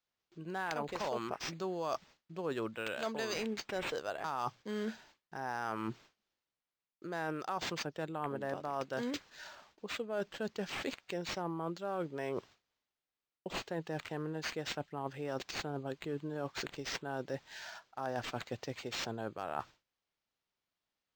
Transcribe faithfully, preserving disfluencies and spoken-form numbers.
när de okay, kom, då, då gjorde det. De blev och, intensivare. Ja. Mm. Um, men ja, som sagt, jag la mig där i badet. Mm. Och så var jag tror att jag fick en sammandragning. Och så tänkte jag, okej, okay, men nu ska jag slappna av helt. Sen jag bara, gud, nu är jag också kissnödig. Ja, jag fuck it, jag kissar nu bara.